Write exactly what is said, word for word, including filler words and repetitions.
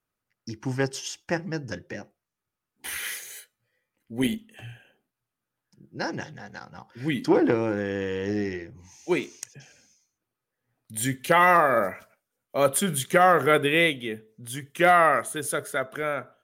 Il pouvait-tu se permettre de le perdre? Oui. Non, non, non, non, non. Oui. Toi, là... Euh... Oui. Du cœur. As-tu du cœur, Rodrigue? Du cœur, c'est ça que ça prend.